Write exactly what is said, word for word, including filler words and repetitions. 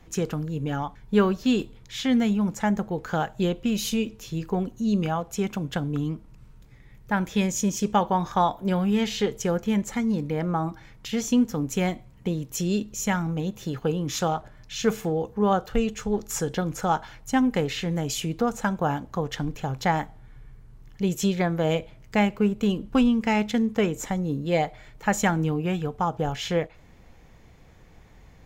接种疫苗。有意室内用餐的顾客也必须提供疫苗接种证明。当天信息曝光后，纽约市酒店餐饮联盟执行总监李吉向媒体回应说，市府若推出此政策，将给市内许多餐馆构成挑战。李吉认为该规定不应该针对餐饮业。他向《纽约邮报》表示，